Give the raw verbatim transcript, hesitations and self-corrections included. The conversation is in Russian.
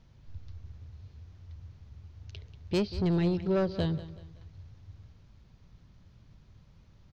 песня мои глаза.